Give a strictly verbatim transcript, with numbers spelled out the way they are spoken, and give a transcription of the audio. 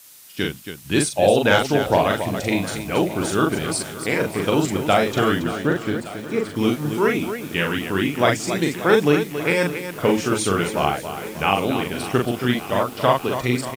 This all-natural product contains no preservatives, and for those with dietary restrictions, it's gluten-free, dairy-free, glycemic-friendly, and kosher certified. Not only does Triple Treat Dark Chocolate taste